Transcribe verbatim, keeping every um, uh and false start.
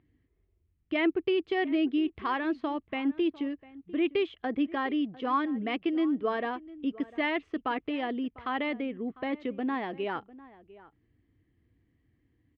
केम्पटी झरने गी ठारां सौ पैंत्ती च ब्रिटिश अधिकारी जान मेकिनन द्वारा इक सैर सपाटे आह्‌ली थाह्‌रै दे रूपै च बनाया गेआ।